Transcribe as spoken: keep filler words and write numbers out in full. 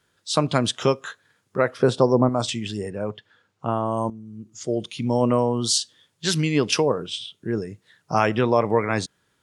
sometimes cook breakfast, although my master usually ate out. Um, fold kimonos, just menial chores, really. I uh, did a lot of organizing.